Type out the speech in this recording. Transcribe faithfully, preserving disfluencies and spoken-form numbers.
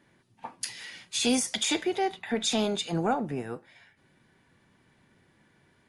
She's attributed her change in worldview